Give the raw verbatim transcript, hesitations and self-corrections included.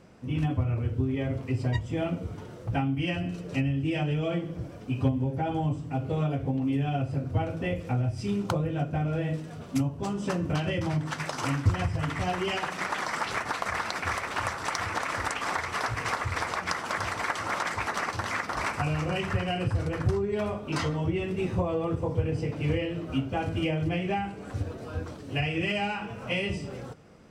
Para repudiar esa acción también en el día de hoy, y convocamos a toda la comunidad a ser parte. A las cinco de la tarde nos concentraremos en Plaza Italia para reiterar ese repudio, y como bien dijo Adolfo Pérez Esquivel y Tati Almeida, la idea es